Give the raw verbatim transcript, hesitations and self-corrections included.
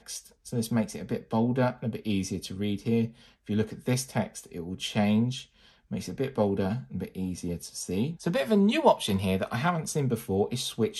text. So this makes it a bit bolder, a bit easier to read here. If you look at this text, it will change. Makes it a bit bolder and a bit easier to see. So a bit of a new option here that I haven't seen before is switch